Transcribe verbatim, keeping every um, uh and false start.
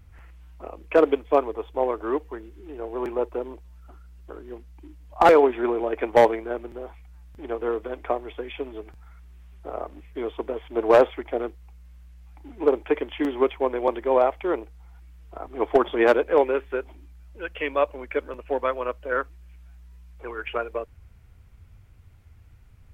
um, kind of been fun with a smaller group. We, you know, really let them, or, you know, I always really like involving them in the, you know, their event conversations. And, um, you know, so Best Midwest, we kind of let them pick and choose which one they wanted to go after. And, um, you know, fortunately, had an illness that, that came up, and we couldn't run the four by one up there. And we were excited about